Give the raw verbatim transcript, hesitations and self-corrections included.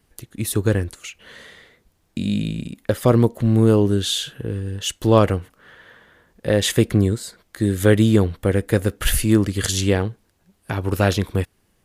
Isso eu garanto-vos. E a forma como eles uh, exploram as fake news, que variam para cada perfil e região, a abordagem como é